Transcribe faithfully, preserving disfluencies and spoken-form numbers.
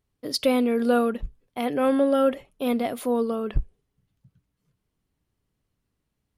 at standard load, at normal load, and at full load.